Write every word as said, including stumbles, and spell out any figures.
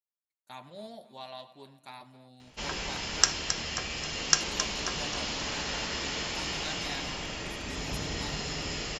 Kamu walaupun kamu korban kan, itu kamu tetap korban. Kenapa? Tanggungannya